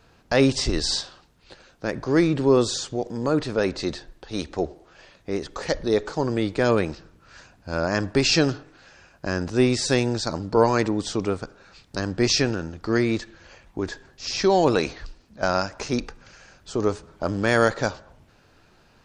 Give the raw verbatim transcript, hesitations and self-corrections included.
eighties, that greed was what motivated people. It kept the economy going. Uh, ambition and these things, unbridled sort of ambition and greed, would surely uh, keep sort of America